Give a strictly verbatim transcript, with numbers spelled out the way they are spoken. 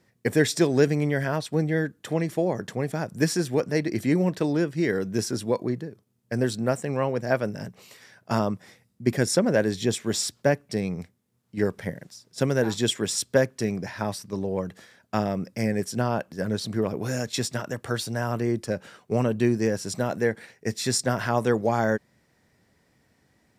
If they're still living in your house when you're twenty-four or twenty-five, this is what they do. If you want to live here, this is what we do. And there's nothing wrong with having that. Um, because some of that is just respecting your parents. Some of that yeah. is just respecting the house of the Lord. Um, and it's not, I know some people are like, well, it's just not their personality to want to do this. It's not their, it's just not how they're wired.